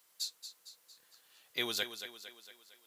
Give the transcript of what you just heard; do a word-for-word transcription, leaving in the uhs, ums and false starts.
It was a, it was a, it was a, it was a, it was a